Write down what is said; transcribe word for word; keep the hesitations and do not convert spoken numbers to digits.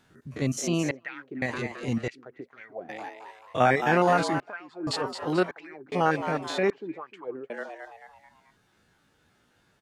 been seen and documented in this particular way. By analyzing thousands of politically organized conversations on Twitter,